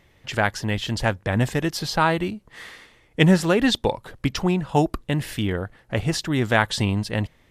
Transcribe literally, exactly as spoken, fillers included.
Vaccinations have benefited society? In his latest book, Between Hope and Fear, A History of Vaccines and